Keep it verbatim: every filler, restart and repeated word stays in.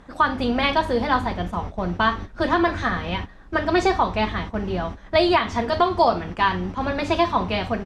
ความจริงแม่ก็ซื้อให้เราใส่กันสองคนปะคือถ้ามันหายอ่ะมันก็ไม่ใช่ของแกหายคนเดียวและอีกอย่างฉันก็ต้องโกรธเหมือนกันเพราะมันไม่ใช่แค่ของแกคน